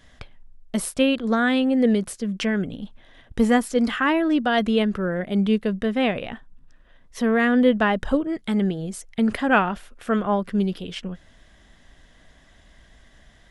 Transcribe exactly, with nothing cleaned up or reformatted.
a state lying in the midst of Germany, possessed entirely by the Emperor and Duke of Bavaria, surrounded by potent enemies and cut off from all communication with